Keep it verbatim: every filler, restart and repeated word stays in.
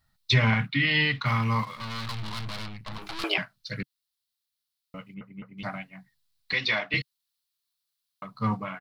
Jadi kalau uh, rombongan bareng teman-temannya, jadi uh, ini ini ini caranya. Oke, jadi uh, ke Bali